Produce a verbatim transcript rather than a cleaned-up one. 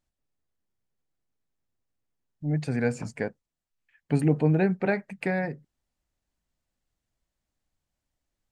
Muchas gracias, Kat. Pues lo pondré en práctica